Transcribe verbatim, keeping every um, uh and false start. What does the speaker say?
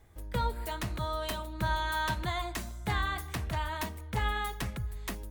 Kocham moją mamę, tak, tak, tak.